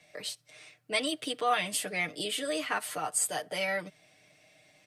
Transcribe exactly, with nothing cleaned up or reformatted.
First, many people on Instagram usually have thoughts that they're